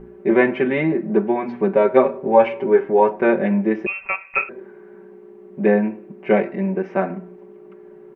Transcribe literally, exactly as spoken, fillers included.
Eventually, the bones were dug out, washed with water and disinfected, then dried in the sun.